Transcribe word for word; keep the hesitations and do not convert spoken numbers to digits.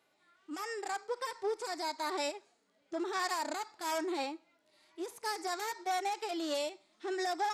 मन रब का पूछा जाता है, तुम्हारा रब कौन है? इसका जवाब देने के लिए हम लोगों